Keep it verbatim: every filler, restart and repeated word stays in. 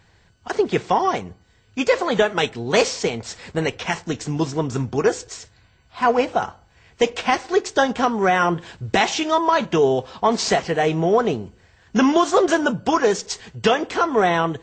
I think you're fine. You definitely don't make less sense than the Catholics, Muslims and Buddhists. However, the Catholics don't come round bashing on my door on Saturday morning. The Muslims and the Buddhists don't come round